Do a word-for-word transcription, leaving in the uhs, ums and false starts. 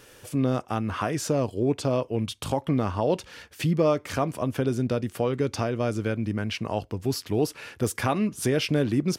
an heißer, roter und trockener Haut. Fieber, Krampfanfälle sind da die Folge. Teilweise werden die Menschen auch bewusstlos. Das kann sehr schnell lebensbedrohlich